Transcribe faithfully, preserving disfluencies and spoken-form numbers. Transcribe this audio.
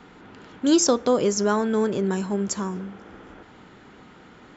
Mee Soto IS Well known in My Hometown